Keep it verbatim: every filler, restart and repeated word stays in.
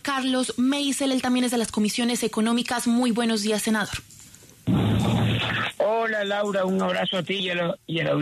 Carlos Meisel, él también es de las comisiones económicas. Muy buenos días, senador. Hola, Laura, un abrazo a ti y a la, y a la